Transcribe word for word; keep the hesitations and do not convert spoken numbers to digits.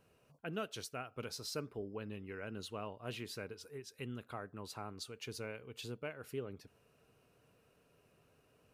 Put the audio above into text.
And not just that, but it's a simple win and you're in as well. As you said, it's it's in the Cardinals' hands, which is a which is a better feeling to.